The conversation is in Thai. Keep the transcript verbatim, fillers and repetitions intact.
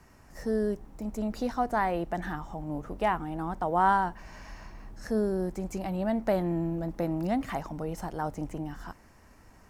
คือจริงๆพี่เข้าใจปัญหาของหนูทุกอย่างเลยเนาะแต่ว่าคือจริงๆอันนี้มันเป็นมันเป็นเงื่อนไขของบริษัทเราจริงๆอะค่ะ